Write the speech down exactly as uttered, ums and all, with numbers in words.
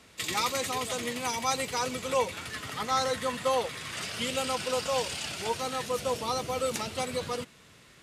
యాభై సంవత్సరాలు నిండిన హమాలీ కార్మికులు అనారోగ్యంతో కీళ్ళ నొప్పులతో మోకాళ్ళ నొప్పులతో బాధపడి మంచానికి పరి